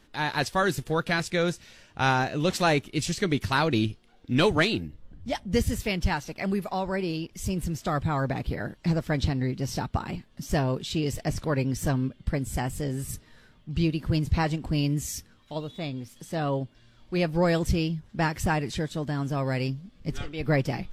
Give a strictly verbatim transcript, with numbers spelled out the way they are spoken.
Uh, as far as the forecast goes, uh, it looks like it's just going to be cloudy, no rain. Yeah, this is fantastic. And we've already seen some star power back here. Heather French Henry just stopped by. So she is escorting some princesses, beauty queens, pageant queens, all the things. So we have royalty backside at Churchill Downs already. It's going to be a great day.